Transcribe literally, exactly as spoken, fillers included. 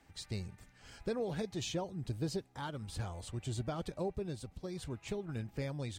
sixteenth. Then we'll head to Shelton to visit Adam's House, which is about to open as a place where children and families